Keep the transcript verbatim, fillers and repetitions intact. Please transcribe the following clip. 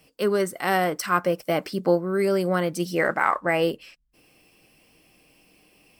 it was a topic that people really wanted to hear about, right?